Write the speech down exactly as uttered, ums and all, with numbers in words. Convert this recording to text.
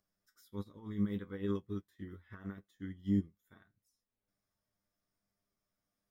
was only made available to Hannah two You fans.